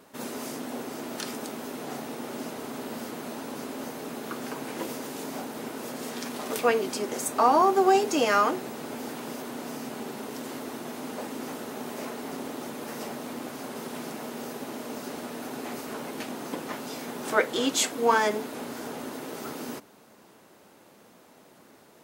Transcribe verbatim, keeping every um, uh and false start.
We're going to do this all the way down. For each one